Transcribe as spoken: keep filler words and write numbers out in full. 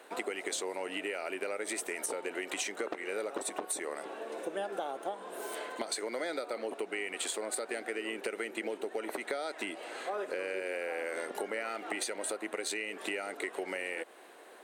di quelli che sono gli ideali della Resistenza del venticinque aprile della Costituzione. Com'è andata? Ma secondo me è andata molto bene, ci sono stati anche degli interventi molto qualificati, eh, come A M P I siamo stati presenti anche come